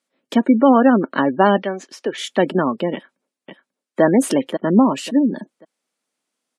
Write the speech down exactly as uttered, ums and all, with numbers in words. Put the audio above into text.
Kapybaran är världens största gnagare. Den är släkt med marsvinet.